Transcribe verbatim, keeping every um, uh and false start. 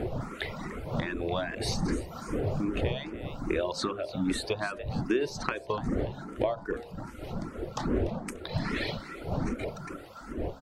and west. Okay, they also have, used to have this type of marker.